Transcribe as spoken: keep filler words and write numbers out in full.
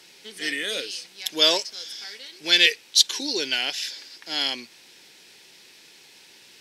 Is it, it is. Well, when it's cool enough, um,